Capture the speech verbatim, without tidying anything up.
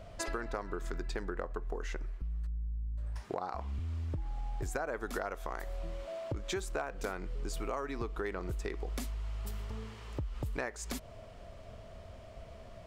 It's burnt umber for the timbered upper portion. Wow, is that ever gratifying? With just that done, this would already look great on the table. Next,